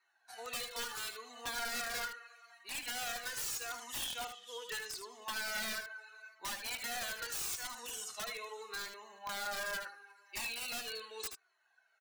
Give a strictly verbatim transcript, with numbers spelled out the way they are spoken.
خلق هلوعا إذا مسه الشر جزوعا وإذا مسه الخير منوعا إلا المصلين